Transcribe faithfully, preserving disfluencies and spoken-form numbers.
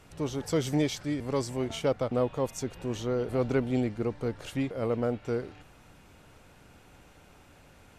którzy coś wnieśli w rozwój świata, naukowcy, którzy wyodrębnili grupy krwi, elementy